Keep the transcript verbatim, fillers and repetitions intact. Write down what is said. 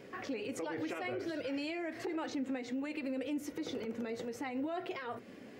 Exactly. It's like we're shadows. saying to them, in the era of too much information, we're giving them insufficient information. We're saying, work it out.